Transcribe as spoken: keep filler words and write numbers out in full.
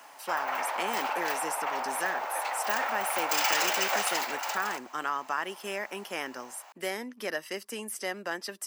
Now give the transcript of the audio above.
flowers, and irresistible desserts. Start by saving thirty-three percent with Prime on all body care and candles. Then get a fifteen stem bunch of